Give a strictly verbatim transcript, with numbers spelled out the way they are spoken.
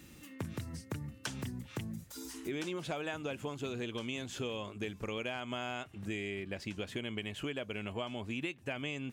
Y venimos hablando, Alfonso, desde el comienzo del programa de la situación en Venezuela, pero nos vamos directamente